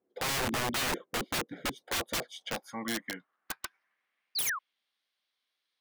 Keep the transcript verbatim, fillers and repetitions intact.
Тойрон дөнгөж их болоод их л тооцоолж чадсангүй гэв.